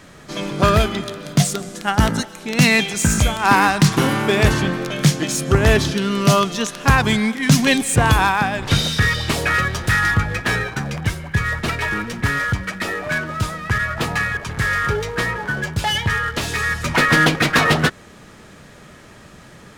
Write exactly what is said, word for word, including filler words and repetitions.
Hug you, sometimes I can't decide. Confession, expression of just having you inside.